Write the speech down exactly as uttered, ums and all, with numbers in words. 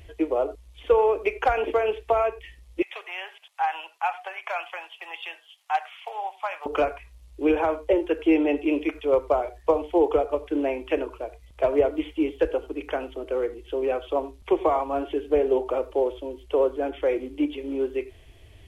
festival. So the conference part, the two days, and after the conference finishes at four, five o'clock, we'll have entertainment in Victoria Park from four o'clock up to nine, ten o'clock. And we have the stage set up for the concert already. So we have some performances by local persons, Thursday and Friday, D J music.